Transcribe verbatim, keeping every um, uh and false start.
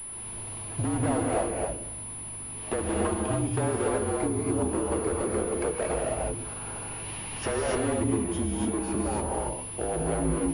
Saya ini dibenci semua orang